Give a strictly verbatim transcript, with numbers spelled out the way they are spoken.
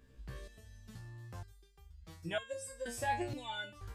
No, this is the second one.